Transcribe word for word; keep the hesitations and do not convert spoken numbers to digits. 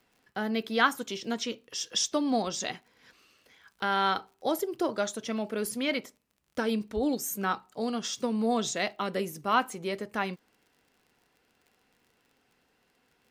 neki jastučić, znači što može. A, osim toga što ćemo preusmjeriti taj impuls na ono što može, a da izbaci dijete taj